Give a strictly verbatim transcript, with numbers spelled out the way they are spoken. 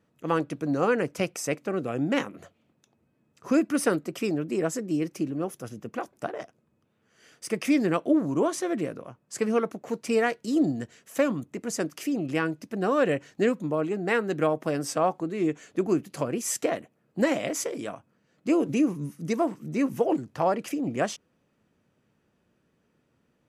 av entreprenörerna i techsektorn idag är män. sju procent är kvinnor och deras idéer är till och med oftast lite plattare. Ska kvinnorna oroa sig över det då? Ska vi hålla på att kvotera in femtio procent kvinnliga entreprenörer när uppenbarligen män är bra på en sak och det är att gå ut och ta risker? Nej, säger jag. Det är, det är, det var, det är våldtar det kvinnliga.